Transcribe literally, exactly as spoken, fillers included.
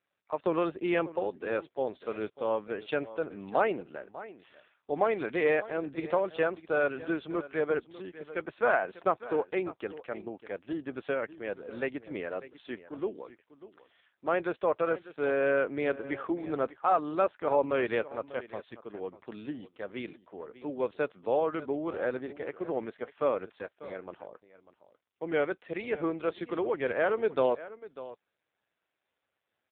Aftonbladets E M-podd är sponsrad av tjänsten Mindler. Och Mindler, det är en digital tjänst där du som upplever psykiska besvär snabbt och enkelt kan boka ett videobesök med legitimerad psykolog. Mindler startades med visionen att alla ska ha möjligheten att träffa en psykolog på lika villkor, oavsett var du bor eller vilka ekonomiska förutsättningar man har. Och med över trehundra psykologer är de idag